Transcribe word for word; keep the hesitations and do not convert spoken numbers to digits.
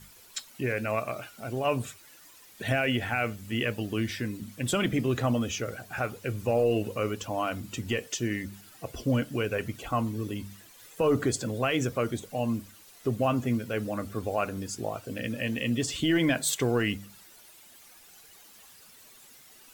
Yeah, no, I, I love how you have the evolution, and so many people who come on the show have evolved over time to get to a point where they become really focused and laser focused on the one thing that they want to provide in this life. And, and, and, and just hearing that story